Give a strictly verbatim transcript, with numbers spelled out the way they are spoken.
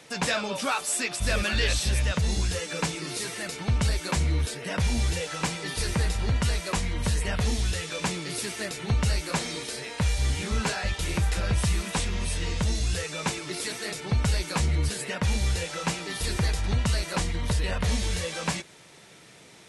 The demo drop six demolition. Just that bootlegger music. Just that bootlegger music. That bootlegger music. It's just that bootlegger music. That bootlegger music. It's just that bootlegger music. You like it cause you choose it. Bootlegger music. It's just that bootlegger music. Just that bootlegger music. It's just that bootlegger music. That bootlegger music.